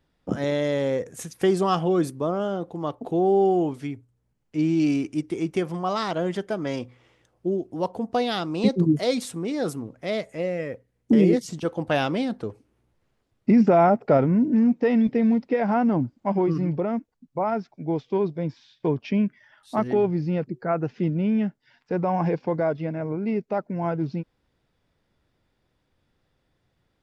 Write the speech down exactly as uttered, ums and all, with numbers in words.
É, você fez um arroz branco, uma couve e, e, te- e teve uma laranja também. O, o acompanhamento é Isso, isso mesmo? É, é, é esse isso. de acompanhamento? Exato, cara. Não, não tem, não tem muito o que errar, não. Um arrozinho Uhum. branco, básico, gostoso, bem soltinho. Uma Sei. couvezinha picada fininha. Você dá uma refogadinha nela ali, tá com um alhozinho